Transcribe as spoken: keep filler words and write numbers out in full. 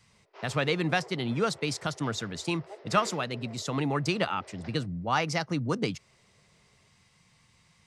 That's why they've invested in a U S-based customer service team. It's also why they give you so many more data options, because why exactly would they?